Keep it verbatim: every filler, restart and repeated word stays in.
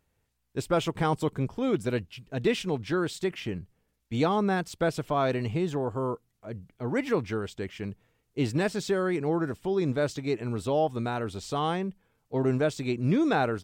The special counsel concludes that a, additional jurisdiction beyond that specified in his or her uh, original jurisdiction is necessary in order to fully investigate and resolve the matters assigned, or to investigate new matters